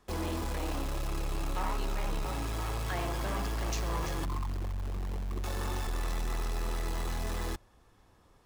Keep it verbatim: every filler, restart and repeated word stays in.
Mainframe, are you ready? I am going to control you.